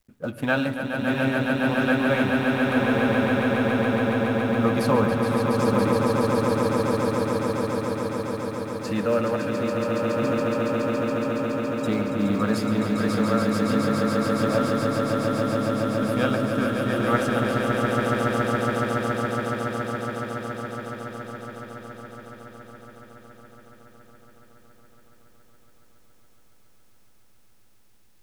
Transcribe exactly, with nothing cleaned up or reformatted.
Al final, al final, lo que sobra. Sí, todo lo más. Sí, y por eso me impresiona más. Al final, la gente debe llevarse la